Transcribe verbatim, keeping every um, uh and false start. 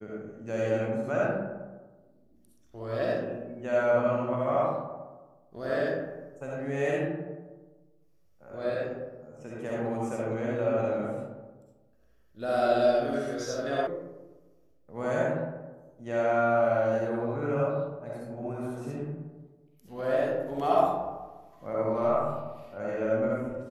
Il y a Yann Ousmane, Ouais, il y a Benjamin Pavard, ouais, Samuel, ouais. euh, celle qui est amoureuse de Samuel, la, la meuf. La, la meuf, euh, sa mère. Ouais. Il y a, il y a le rebeu là, avec son gros nez aussi. Ouais, Omar. Ouais, Omar. Euh, Il y a la meuf